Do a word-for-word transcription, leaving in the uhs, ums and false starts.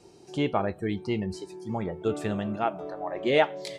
par l'actualité, même si effectivement il y a d'autres phénomènes graves, notamment la guerre.